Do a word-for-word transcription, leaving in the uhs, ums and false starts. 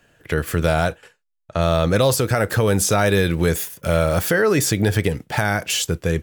for that. Um, it also kind of coincided with uh, a fairly significant patch that they